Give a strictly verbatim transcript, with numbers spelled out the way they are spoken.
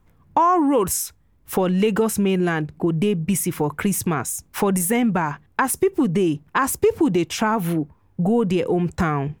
All roads for Lagos mainland go dey busy for Christmas for December as people dey as people dey travel go their hometown.